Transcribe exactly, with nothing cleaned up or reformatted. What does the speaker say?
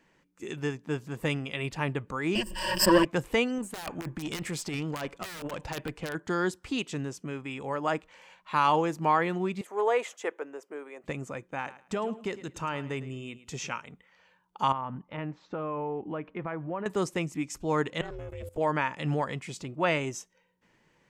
the, the the thing any time to breathe. So like the things that would be interesting, like, oh, what type of character is Peach in this movie, or like how is Mario and Luigi's relationship in this movie, and things like that, don't get the time they need to shine. Um, and so like if I wanted those things to be explored in a movie format in more interesting ways,